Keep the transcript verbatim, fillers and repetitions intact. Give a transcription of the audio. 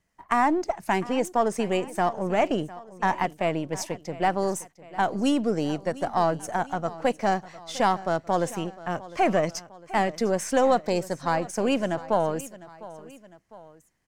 And frankly, as policy rates are already uh, at fairly restrictive levels, uh, we believe that the odds uh, of a quicker, sharper policy uh, pivot uh, to a slower pace of hikes or even a pause